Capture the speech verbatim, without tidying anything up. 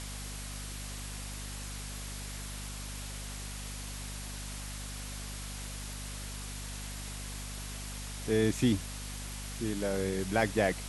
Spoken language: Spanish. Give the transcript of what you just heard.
Eh, sí, sí, la de Blackjack.